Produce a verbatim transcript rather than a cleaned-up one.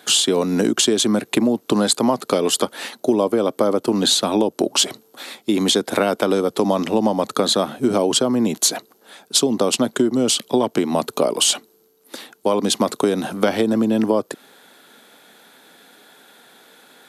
Se on yksi esimerkki muuttuneesta matkailusta. Kuullaan vielä päivätunnissa lopuksi. Ihmiset räätälöivät oman lomamatkansa yhä useammin itse. Suuntaus näkyy myös Lapin matkailussa. Valmismatkojen väheneminen vaatii